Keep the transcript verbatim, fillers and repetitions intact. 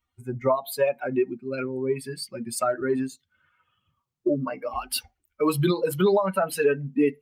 The drop set I did with the lateral raises, like the side raises. Oh my God. It was been, it's been a long time since I did